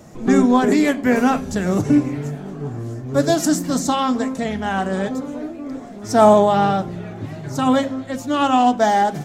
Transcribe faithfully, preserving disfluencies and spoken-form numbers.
knew what he had been up to. But this is the song that came out of it. So, uh, so it, it's not all bad.